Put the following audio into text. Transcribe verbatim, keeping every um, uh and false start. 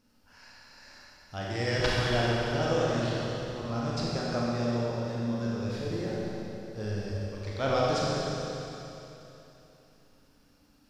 Ayer fue anunciado por la noche que han cambiado el modelo de feria, eh, porque claro, antes